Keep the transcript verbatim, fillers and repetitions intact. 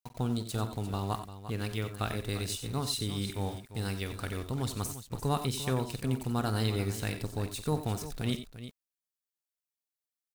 こんにちは、こんばんは。柳岡 エルエルシー の シーイーオー 柳岡亮と申します。僕は一生客に困らないウェブサイト構築をコンセプトに